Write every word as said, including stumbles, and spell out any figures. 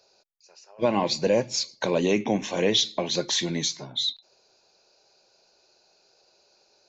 Se salven els drets que la llei confereix als accionistes.